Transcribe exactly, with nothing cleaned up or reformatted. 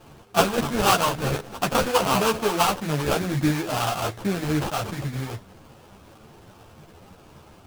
I went too hot all day. I thought you wanted to know if you're watching and we are going to do uh, a Q and A uh, so you can do